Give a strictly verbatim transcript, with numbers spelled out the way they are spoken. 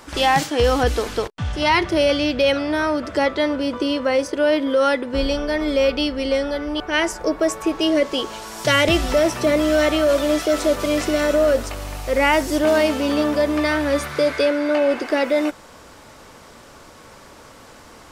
તૈયાર થયો હતો. તૈયાર થયેલી ડેમના ઉદ્ઘાટન વિધિ વાઇસરોય લોર્ડ વિલિંગન લેડી વિલિંગનની ખાસ ઉપસ્થિતિ હતી. તારીખ દસ જાન્યુઆરી ઓગણીસો છત્રીસના રોજ રાજરોય વિલિંગનના હસ્તે તેમનું ઉદ્ઘાટન